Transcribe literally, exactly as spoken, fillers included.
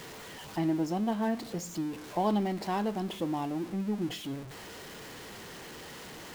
Eine Besonderheit ist die ornamentale Wandbemalung im Jugendstil.